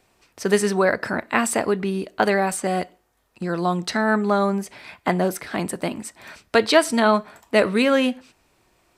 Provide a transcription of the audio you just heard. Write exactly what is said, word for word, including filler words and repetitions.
So this is where a current asset would be, other asset, your long-term loans, and those kinds of things. But just know that really